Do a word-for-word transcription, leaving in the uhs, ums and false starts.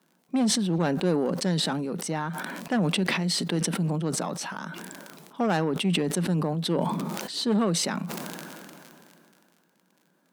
面试主管对我赞赏有加，但我却开始对这份工作找茬。后来我拒绝这份工作，事后想，